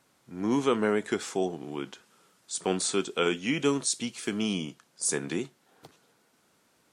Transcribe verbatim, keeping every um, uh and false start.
Move America Forward sponsored a You Don't Speak for Me, Cindy.